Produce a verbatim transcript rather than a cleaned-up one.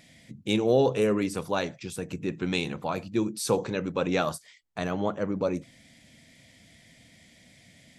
in all areas of life, just like it did for me. And if I could do it, so can everybody else. And I want everybody